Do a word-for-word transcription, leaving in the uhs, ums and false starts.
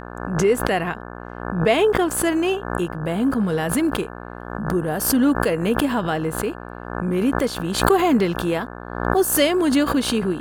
جس طرح بینک افسر نے ایک بینک ملازم کے برا سلوک کرنے کے حوالے سے میری تشویش کو ہینڈل کیا، اس سے مجھے خوشی ہوئی۔